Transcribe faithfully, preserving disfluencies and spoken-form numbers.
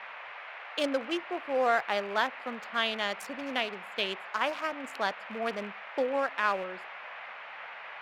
In the week before I left from China to the United States, I hadn't slept more than four hours